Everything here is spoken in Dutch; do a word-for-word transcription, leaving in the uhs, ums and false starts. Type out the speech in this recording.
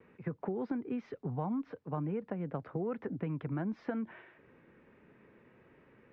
gekozen is, want wanneer dat je dat hoort, denken mensen...